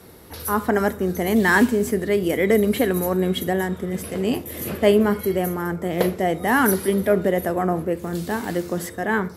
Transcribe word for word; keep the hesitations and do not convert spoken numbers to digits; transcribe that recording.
Half an hour ತಿಂತಾನೆ. ನಾನು ತಿನ್ನಿಸಿದ್ರೆ ಎರಡು ನಿಮಿಷ ಇಲ್ಲ ಮೂರು ನಿಮಿಷದಲ್ಲಿ ನಾನು ತಿನ್ನಿಸ್ತೀನಿ. ಟೈಮ್ ಆಗ್ತಿದೆ ಅಮ್ಮ ಅಂತ ಹೇಳ್ತಾ ಇದ್ದ. ಅವನು ಪ್ರಿಂಟೌಟ್ ಬೇರೆ ತೊಗೊಂಡು ಹೋಗಬೇಕು ಅಂತ, ಅದಕ್ಕೋಸ್ಕರ